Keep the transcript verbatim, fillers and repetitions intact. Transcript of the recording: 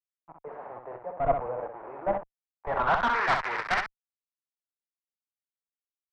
esa sentencia para poder recibirla, pero da también la puerta